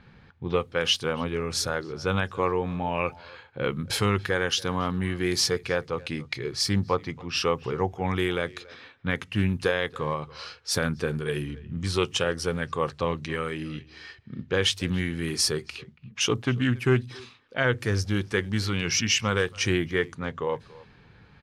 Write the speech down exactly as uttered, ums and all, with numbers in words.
Budapestre, Magyarországra zenekarommal, fölkerestem olyan művészeket, akik szimpatikusak, vagy rokonléleknek tűntek, a Szentendrei Bizottság zenekar tagjai, pesti művészek, stb. Úgyhogy elkezdődtek bizonyos ismerettségeknek a